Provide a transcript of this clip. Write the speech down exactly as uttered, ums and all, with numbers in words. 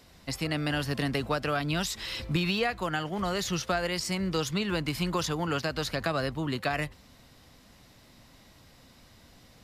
Tienen menos de treinta y cuatro años, vivía con alguno de sus padres en dos mil veinticinco, según los datos que acaba de publicar